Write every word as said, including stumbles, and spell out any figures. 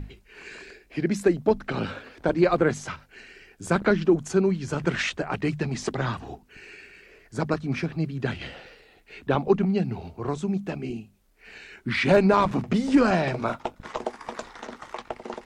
Kdybyste ji potkal, tady je adresa. Za každou cenu ji zadržte a dejte mi zprávu. Zaplatím všechny výdaje. Dám odměnu, rozumíte mi? Žena v bílém!